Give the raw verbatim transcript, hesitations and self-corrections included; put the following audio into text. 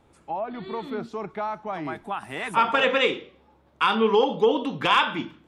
Olha hum. o professor Caco aí. Não, mas com a régua... Ah, peraí, peraí. Anulou o gol do Gabi?